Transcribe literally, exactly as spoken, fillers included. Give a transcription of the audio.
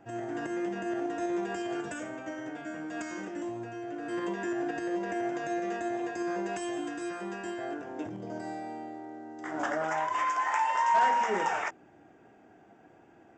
All right. Thank you.